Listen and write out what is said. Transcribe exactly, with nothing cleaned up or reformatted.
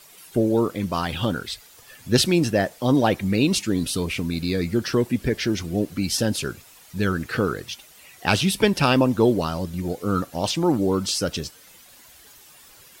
for and by hunters. This means that unlike mainstream social media, your trophy pictures won't be censored. They're encouraged. As you spend time on Go Wild, you will earn awesome rewards such as